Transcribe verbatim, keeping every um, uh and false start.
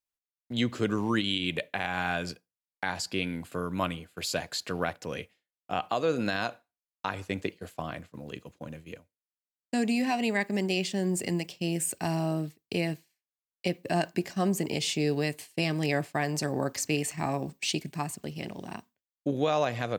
you could read as asking for money for sex directly. Uh, other than that, I think that you're fine from a legal point of view. So do you have any recommendations in the case of if it uh, becomes an issue with family or friends or workspace, how she could possibly handle that? Well, I have a